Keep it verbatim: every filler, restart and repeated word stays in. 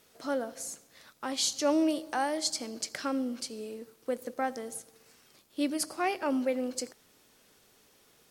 Apollos, I strongly urged him to come to you with the brothers. He was quite unwilling to